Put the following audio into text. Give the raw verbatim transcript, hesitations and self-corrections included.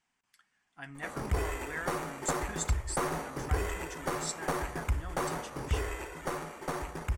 I'm never more aware of Moon's acoustics than when I'm trying to enjoy the snack I have no intention of sharing.